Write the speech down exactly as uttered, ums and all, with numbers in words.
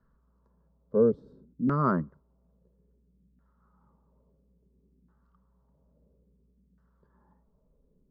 Verse nine.